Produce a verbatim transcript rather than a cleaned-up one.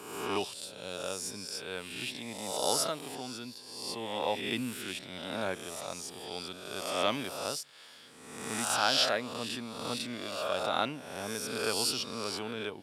Flucht. Äh, das sind äh, Flüchtlinge, die ins Ausland geflohen sind, so auch Binnenflüchtlinge, die innerhalb ihres Landes geflohen sind, äh, zusammengefasst. Und die Zahlen steigen kontinuierlich weiter an. Wir haben jetzt mit der russischen Invasion in der